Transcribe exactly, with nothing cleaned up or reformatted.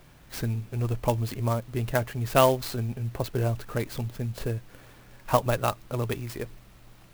and, and other problems that you might be encountering yourselves, and, and possibly able to create something to help make that a little bit easier.